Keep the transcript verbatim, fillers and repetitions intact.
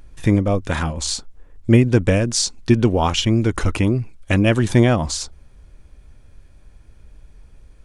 thing about the house. Made the beds, did the washing, the cooking, and everything else.